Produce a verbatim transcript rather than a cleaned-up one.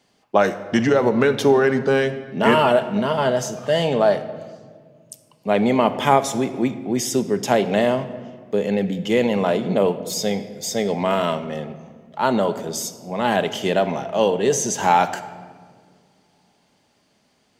Like, did you have a mentor or anything? Nah, in- nah, that's the thing. Like, like me and my pops, we we we super tight now. But in the beginning, like, you know, sing, single mom, and I know because when I had a kid, I'm like, oh, this is how I